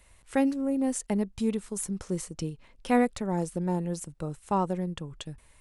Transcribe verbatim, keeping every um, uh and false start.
Friendliness and a beautiful simplicity characterize the manners of both father and daughter.